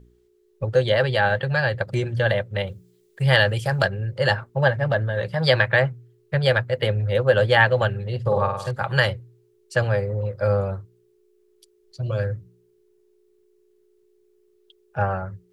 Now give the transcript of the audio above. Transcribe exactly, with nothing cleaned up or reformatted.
Mục tiêu dễ bây giờ trước mắt là tập gym cho đẹp nè. Thứ hai là đi khám bệnh, ý là không phải là khám bệnh mà là khám da mặt đấy. Khám da mặt để tìm hiểu về loại da của mình để phù hợp sản phẩm này. Xong rồi ờ xong rồi ờ